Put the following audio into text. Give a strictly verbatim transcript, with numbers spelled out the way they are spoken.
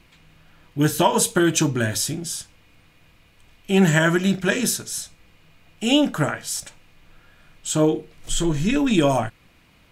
with all spiritual blessings in heavenly places in Christ. So, so here we are.